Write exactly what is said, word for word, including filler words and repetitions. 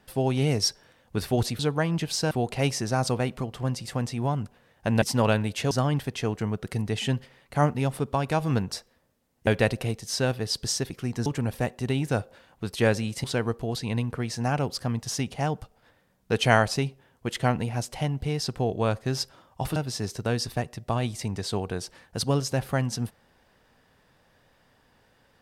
four years, with forty a range of four cases as of April twenty twenty-one, and it's not only designed for children with the condition currently offered by government. No dedicated service specifically to children affected either, with Jersey also reporting an increase in adults coming to seek help. The charity, which currently has ten peer support workers, offers services to those affected by eating disorders, as well as their friends and